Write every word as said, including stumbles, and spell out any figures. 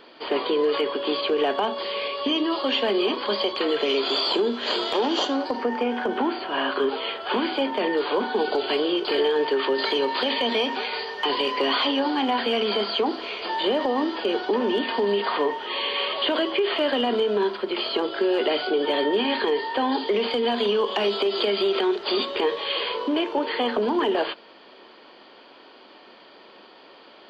Ceux qui nous écoutent ici ou là-bas et nous rejoignez pour cette nouvelle édition. Bonjour ou peut-être bonsoir. Vous êtes à nouveau en compagnie de l'un de vos trios préférés avec Hayom à la réalisation, Jérôme et Oumi au micro. J'aurais pu faire la même introduction que la semaine dernière, tant le scénario a été quasi identique, mais contrairement à l'offre